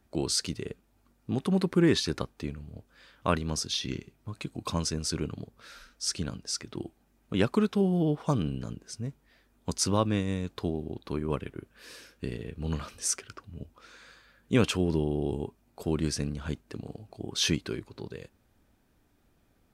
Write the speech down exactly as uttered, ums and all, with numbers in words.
構好きで、もともとプレイしてたっていうのもありますし、まあ、結構観戦するのも好きなんですけど、ヤクルトファンなんですね。まあ、ツバメ党と言われる、えー、ものなんですけれども、今ちょうど交流戦に入ってもこう首位ということで、